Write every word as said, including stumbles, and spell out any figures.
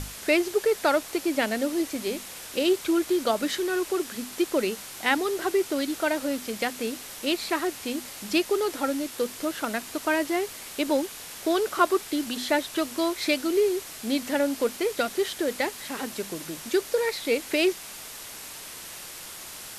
ফেসবুকের তরফ থেকে জানানো হয়েছে যে এই টুলটি গবেষণার উপর ভিত্তি করে এমনভাবে তৈরি করা হয়েছে যাতে এর সাহায্যে যে কোনো ধরনের তথ্য শনাক্ত করা যায় এবং কোন খবরটি বিশ্বাসযোগ্য সেগুলি নির্ধারণ করতে যথেষ্ট এটা সাহায্য করবে। যুক্তরাষ্ট্রের ফেস